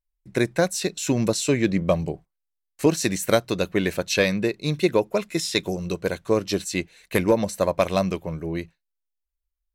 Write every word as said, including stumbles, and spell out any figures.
Tre tazze su un vassoio di bambù. Forse distratto da quelle faccende, impiegò qualche secondo per accorgersi che l'uomo stava parlando con lui.